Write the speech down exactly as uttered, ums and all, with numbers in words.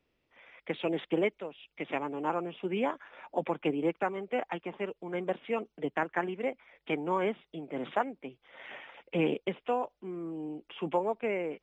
que son esqueletos que se abandonaron en su día, o porque directamente hay que hacer una inversión de tal calibre que no es interesante. Eh, esto mmm, supongo que